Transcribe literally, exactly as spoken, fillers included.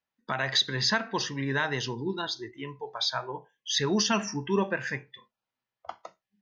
Para expresar posibilidades o dudas de tiempo pasado se usa el futuro perfecto.